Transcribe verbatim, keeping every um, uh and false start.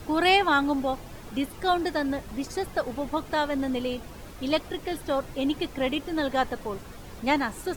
കുറെ വാങ്ങുമ്പോ ഡിസ്കൗണ്ട് തന്ന് വിശ്വസ്ത ഉപഭോക്താവെന്ന നിലയിൽ ഇലക്ട്രിക്കൽ സ്റ്റോർ എനിക്ക് ക്രെഡിറ്റ് നൽകാത്തപ്പോൾ ഞാൻ അസ്വസ്ഥ